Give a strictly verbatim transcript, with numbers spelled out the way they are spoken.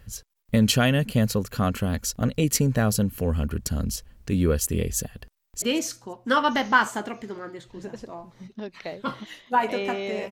and China canceled contracts on eighteen thousand four hundred tons, the U S D A said. Tedesco? No, vabbè, basta, troppe domande, scusa. Ok. Vai, tocca e... a te.